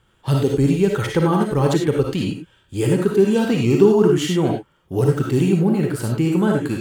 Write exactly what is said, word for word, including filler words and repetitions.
அந்த பெரிய கஷ்டமான ப்ராஜெக்ட பத்தி எனக்கு தெரியாத ஏதோ ஒரு விஷயம் உனக்கு தெரியுமோன்னு எனக்கு சந்தேகமா இருக்கு.